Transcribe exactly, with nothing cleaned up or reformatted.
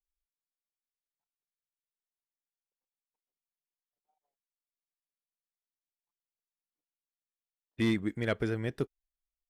Sí, vi- mira, pues a mí me tocó